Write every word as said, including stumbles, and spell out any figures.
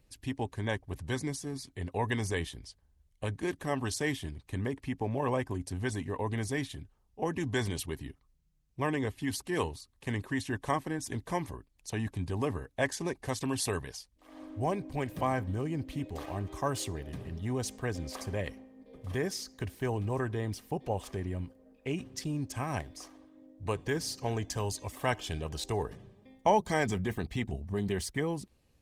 People connect with businesses and organizations. A good conversation can make people more likely to visit your organization or do business with you. Learning a few skills can increase your confidence and comfort so you can deliver excellent customer service. one point five million people are incarcerated in U S prisons today. This could fill Notre Dame's football stadium eighteen times. But this only tells a fraction of the story. All kinds of different people bring their skills